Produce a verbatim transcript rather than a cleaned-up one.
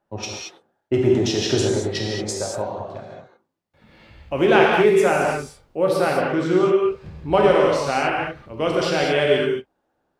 Most építési és közlekedési minisztert hallhatják. A világ kétszáz országa közül Magyarország a gazdasági erő